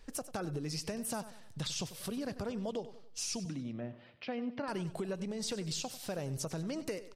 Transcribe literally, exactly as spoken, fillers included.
tale dell'esistenza da soffrire però in modo sublime, cioè entrare in quella dimensione di sofferenza talmente